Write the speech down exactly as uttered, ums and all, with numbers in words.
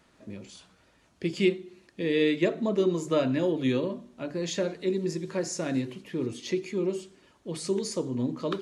yapmıyoruz. Peki e, yapmadığımızda ne oluyor? Arkadaşlar elimizi birkaç saniye tutuyoruz, çekiyoruz. O sıvı sabunun kalıp